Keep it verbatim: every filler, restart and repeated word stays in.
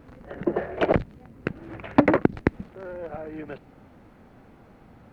Uh, how you, Mister